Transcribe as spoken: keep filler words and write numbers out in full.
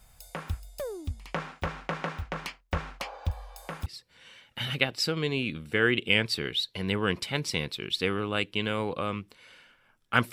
And I got so many varied answers, and they were intense answers. They were like, you know, um, I'm